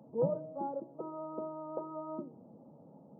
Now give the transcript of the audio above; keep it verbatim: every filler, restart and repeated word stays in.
ਗੁਰ ਕਰਤਾ